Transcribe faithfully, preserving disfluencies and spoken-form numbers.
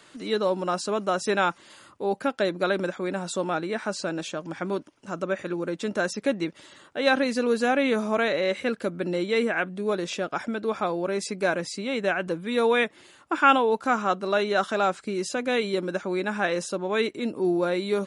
iyadoo munaasabadaasina uu ka qayb galay madaxweynaha soomaaliya xasan sheekh maxamuud. haddaba xil wareejintaasi kadib ayaa ra-iisul wasaarihii hore ee xilka baneeyey cabdiweli sheekh axmed waxa uu waraysi gaara siiyey idaacadda v o a waxaana uu ka hadlay khilaafkii isaga iyo madaxweynaha ee sababay in uu waayo